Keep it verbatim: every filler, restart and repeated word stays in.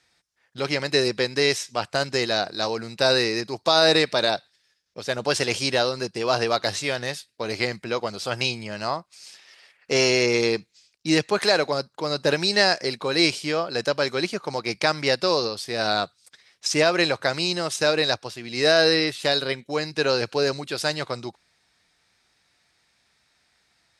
Lógicamente dependés bastante de la, la voluntad de, de tus padres para, o sea, no puedes elegir a dónde te vas de vacaciones, por ejemplo, cuando sos niño, ¿no? Eh, y después, claro, cuando, cuando termina el colegio, la etapa del colegio es como que cambia todo, o sea, se abren los caminos, se abren las posibilidades, ya el reencuentro después de muchos años con tu